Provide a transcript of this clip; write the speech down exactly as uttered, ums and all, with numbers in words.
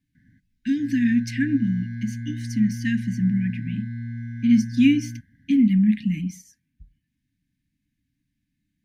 Although tambour is often a surface embroidery, it is used in limerick lace.